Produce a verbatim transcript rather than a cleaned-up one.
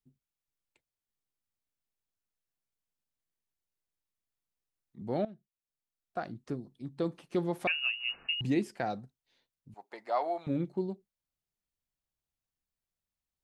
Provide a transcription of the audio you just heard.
Bom, tá, então, então o que que eu vou fazer? Subir a escada. Vou pegar o homúnculo.